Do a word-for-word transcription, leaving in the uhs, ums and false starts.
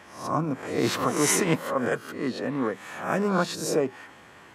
on the page, what we're seeing from that page anyway. I think much to say,